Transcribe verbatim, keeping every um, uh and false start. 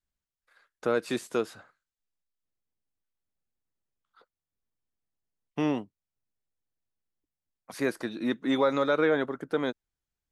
Toda chistosa. Mm, sí, es que yo- i- igual no la regaño porque también